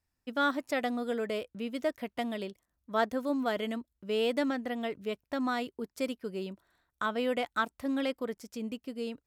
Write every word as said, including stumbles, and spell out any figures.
വിവാഹച്ചടങ്ങുകളുടെ വിവിധ ഘട്ടങ്ങളിൽ വധുവും വരനും വേദമന്ത്രങ്ങൾ വ്യക്തമായി ഉച്ചരിക്കുകയും അവയുടെ അർത്ഥങ്ങളെക്കുറിച്ച് ചിന്തിക്കുകയും